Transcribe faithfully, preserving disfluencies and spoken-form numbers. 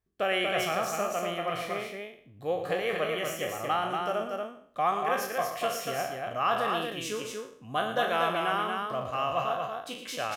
उत्तरैकसहस्रतमे वर्षे गोखलेवर्यस्य मरणानन्तरं काङ्ग्रेस् पक्षस्य राजनीतिषु मन्दगामिनां प्रभावः चिक्षार।